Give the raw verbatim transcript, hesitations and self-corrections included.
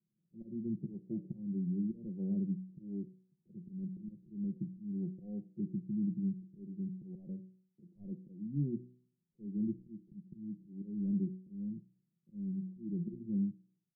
We're not even through a full calendar year yet of a lot of these tools that have been implemented, and they continue to evolve. They continue to be integrated into a lot of the products that we use, because industries continue to really understand and create a vision